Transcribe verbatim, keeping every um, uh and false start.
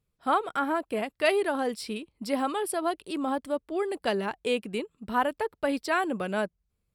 हम अहाँकेँ कहि रहल छी जे हमरसभक ई महत्वपूर्ण कला एक दिन भारतक पहिचान बनत।